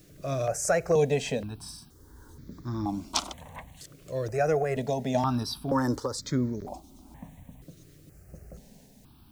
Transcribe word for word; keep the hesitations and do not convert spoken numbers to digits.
uh, cyclo addition. It's, um, or the other way to go beyond this four n plus two rule.